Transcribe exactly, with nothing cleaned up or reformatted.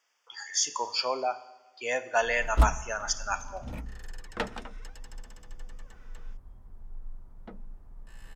τη χρυσή κονσόλα και έβγαλε ένα βαθύ αναστεναγμό.